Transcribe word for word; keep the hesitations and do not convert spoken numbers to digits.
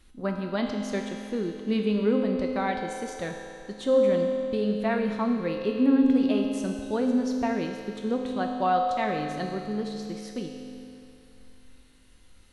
When he went in search of food, leaving Reuben to guard his sister, the children, being very hungry, ignorantly ate some poisonous berries which looked like wild cherries and were deliciously sweet.